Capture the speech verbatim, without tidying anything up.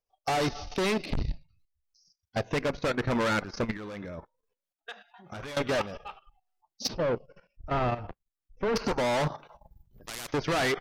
I think, I think I'm starting to come around to some of your lingo. I think I'm getting it. So, uh, first of all, if I got this right,